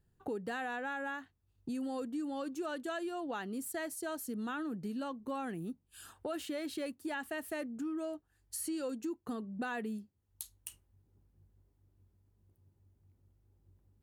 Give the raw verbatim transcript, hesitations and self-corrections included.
Kò dára rárá. Ìwọ̀n òdiwọ̀n ojú ọjọ́ yóò wà ní Celsius márùndínlọ́gọ́rin. Ó ṣeé ṣe kí afẹ́fẹ́ dúró sí ojú kan gbári.